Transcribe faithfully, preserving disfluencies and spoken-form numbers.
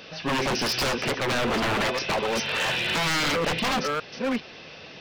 reasons to still kick around the non-X bubbles. Um, if you